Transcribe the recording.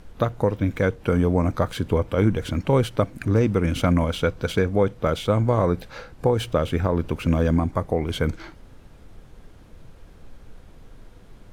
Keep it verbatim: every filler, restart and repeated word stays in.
ottaa kortin käyttöön jo vuonna kaksituhattayhdeksäntoista Labourin sanoessa, että se voittaessaan vaalit poistaisi hallituksen ajaman pakollisen